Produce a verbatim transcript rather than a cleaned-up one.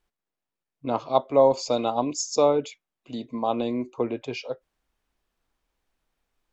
Nach Ablauf seiner Amtszeit blieb Manning politisch aktiv.